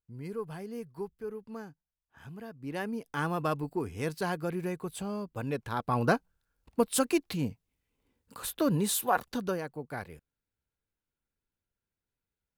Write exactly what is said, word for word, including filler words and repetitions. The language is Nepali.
मेरो भाइले गोप्य रूपमा हाम्रा बिरामी आमाबाबुको हेरचाह गरिरहेको छ भन्ने थाहा पाउँदा म चकित थिएँ। कस्तो निस्वार्थ दयाको कार्य!